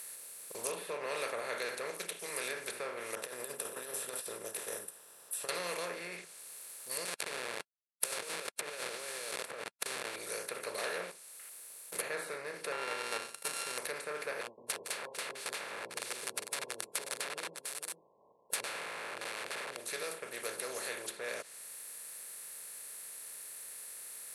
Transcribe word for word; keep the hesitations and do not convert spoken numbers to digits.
بص انا اقول لك على حاجه، انت ممكن تكون مليان بسبب المكان ان انت كل يوم في نفس المكان. فانا رايي ممكن تاخد لك كده هوايه، مثلا تكون تركب عجل، بحيث ان انت لما تكون في مكان ثابت لا وكده، فبيبقى الجو حلو ساقع.